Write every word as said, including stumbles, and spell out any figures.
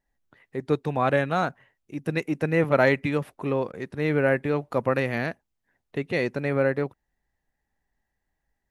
एक तो तुम्हारे ना इतने इतने वैरायटी ऑफ क्लो इतनी वैरायटी ऑफ कपड़े हैं। ठीक है, इतने वैरायटी ऑफ